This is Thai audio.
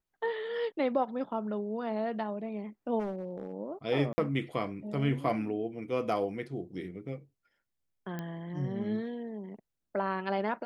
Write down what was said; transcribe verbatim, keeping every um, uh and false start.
ไหนบอกมีความรู้ไงแล้วเดาได้ไงโอ้โหไอ้เออถ้ามีความเถ้าไม่มีความออรู้มันก็เดาไม่ถูกดิมันก็อ่อืมา ปลางอะไรนะ